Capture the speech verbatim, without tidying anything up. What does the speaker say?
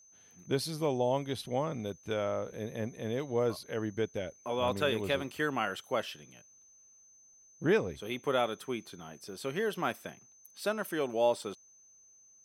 This is the longest one that, uh, and, and and it was every bit that. Although I'll I mean, tell you, Kevin a... Kiermaier's questioning it. Really? So he put out a tweet tonight. Says, so here's my thing. Center field wall says,